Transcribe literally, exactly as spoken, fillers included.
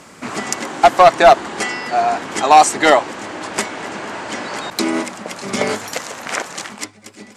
I fucked up. Uh, I lost the girl.